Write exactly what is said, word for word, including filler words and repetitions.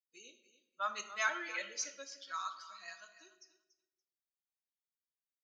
war mit Mary Elizabeth Clark verheiratet